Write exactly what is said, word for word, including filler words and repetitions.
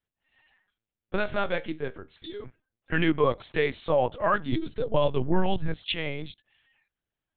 But that's not Becky Bifford's view. Her new book, Stay Salt, argues that while the world has changed,